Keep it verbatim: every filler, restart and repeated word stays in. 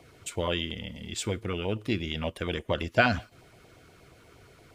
i suoi, i suoi prodotti di notevole qualità.